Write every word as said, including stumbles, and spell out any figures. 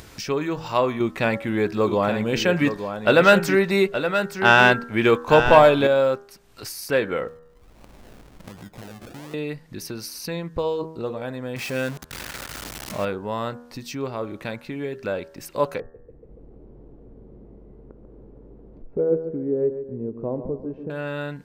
show you how you can create logo animation with Element three D and Video Copilot Saber. This is simple logo animation. I want to teach you how you can create like this. Okay. First, create new composition.